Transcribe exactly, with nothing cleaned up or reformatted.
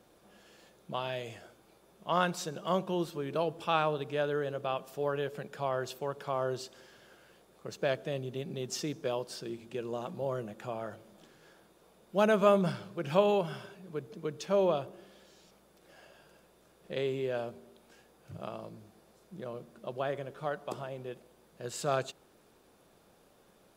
My aunts and uncles, we'd all pile together in about four different cars, four cars. Of course, back then you didn't need seat belts, so you could get a lot more in a car. One of them would, hoe, would, would tow a, a uh, um, you know, a wagon, a cart behind it as such.